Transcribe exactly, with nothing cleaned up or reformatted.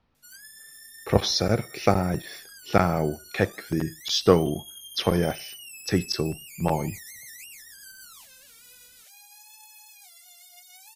Prosser, llaeth, llaw, cegddu, stow, toiall, teitl, moi.